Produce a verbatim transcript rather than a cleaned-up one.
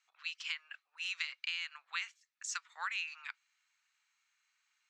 we can weave it in with supporting